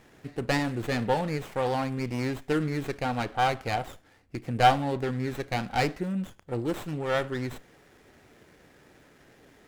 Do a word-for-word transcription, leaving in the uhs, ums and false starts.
the band the Zambonis for allowing me to use their music on my podcast. You can download their music on iTunes or listen wherever you